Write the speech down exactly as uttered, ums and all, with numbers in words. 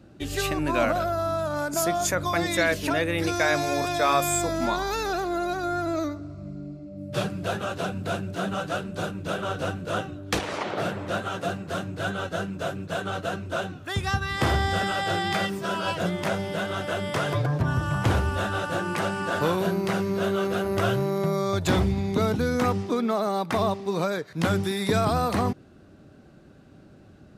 छिंदगढ़ शिक्षक पंचायत नगरीय निकाय मोर्चा सुकमा। जंगल अपना बाप है, नदियाँ हम